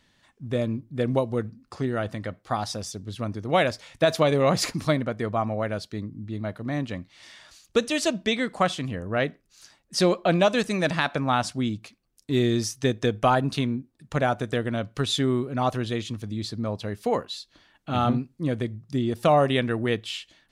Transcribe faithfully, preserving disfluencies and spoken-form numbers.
than than what would clear, I think, a process that was run through the White House. That's why they would always complain about the Obama White House being being micromanaging. But there's a bigger question here, right? So another thing that happened last week is that the Biden team put out that they're going to pursue an authorization for the use of military force. Mm-hmm. Um, you know, the the authority under which